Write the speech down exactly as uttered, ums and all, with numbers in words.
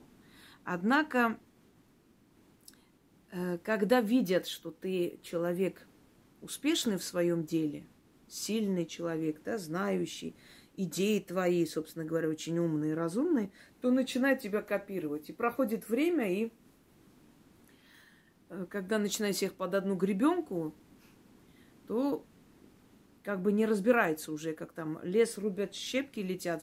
Однако, когда видят, что ты человек успешный в своем деле, сильный человек, да, знающий, идеи твои, собственно говоря, очень умные и разумные, то начинают тебя копировать. И проходит время, и когда начинают всех под одну гребенку, то как бы не разбирается уже, как там лес рубят, щепки летят,